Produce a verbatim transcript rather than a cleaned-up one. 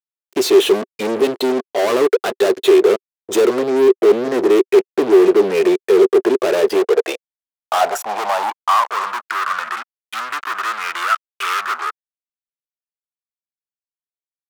ശേഷം Indian team all out attack ചെയ്ത് ജർമ്മനിയെ ഒന്നിനെതിരെ എട്ട് ഗോളുകൾ നേടി എളുപ്പത്തിൽ പരാജയപ്പെടുത്തി. ആകസ്മികമായി ആ ഒളിമ്പിക് ടൂർണമെന്റിൽ ഇന്ത്യക്കെതിരെ നേടിയ ഏക ഗോൾ.